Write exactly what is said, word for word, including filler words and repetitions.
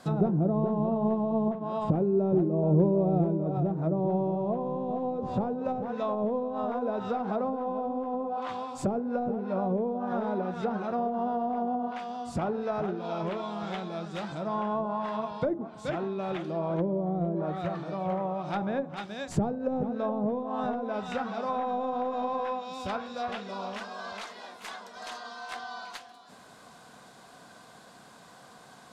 زهرا صلی الله علی زهرا صلی الله علی زهرا صلی الله علی زهرا صلی الله علی زهرا بگو صلی الله علی زهرا همه صلی الله علی زهرا صلی الله.